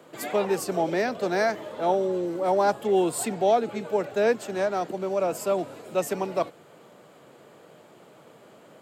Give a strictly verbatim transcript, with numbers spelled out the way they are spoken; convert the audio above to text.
Participando desse momento, né? É um, é um ato simbólico importante, né? Na comemoração da Semana da